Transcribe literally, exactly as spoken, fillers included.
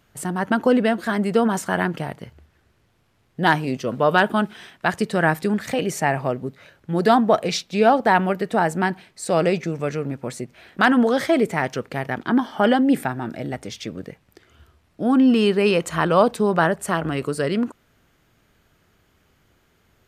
اصلا حتما کلی بهم خندیده و مسخرم کرده. نه هیو جون، باور کن وقتی تو رفتی اون خیلی سر حال بود. مدام با اشتیاق در مورد تو از من سوالای جور و جور میپرسید. من اون موقع خیلی تعجب کردم، اما حالا میفهمم علتش چی بوده. اون لیره طلا تو برات سرمایه گذاری میکنه.